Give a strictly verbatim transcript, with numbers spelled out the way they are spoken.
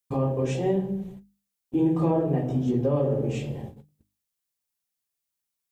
کار باشه این کار نتیجه دار میشه.